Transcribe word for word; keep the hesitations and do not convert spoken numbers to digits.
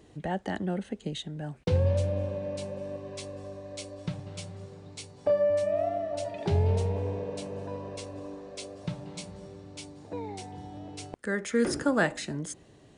Bat that notification bell. Gertrude's Collections.